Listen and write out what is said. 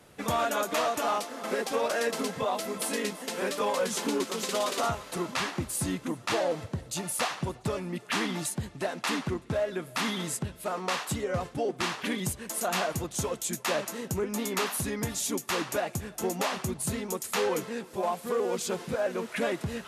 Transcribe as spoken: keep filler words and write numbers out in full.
Gata, veto edu pa funcin, veto e shkurt është nata. Trupi i sikur bomb, gjinsa po tën mi kriz, dem ti kur pe lëviz, fema tjera po bin kriz. Sa her po t'qo qytet, më nimët si mil shu playback, po marrë ku zi më t'fol, po afro është e pelo krejt.